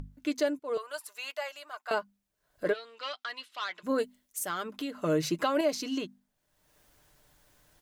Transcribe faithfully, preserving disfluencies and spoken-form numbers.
Kitchen पळोवनूच wheat oily म्हाका. रंग आनी फाटभूंय सामकी हळशिकावणी आशिल्ली.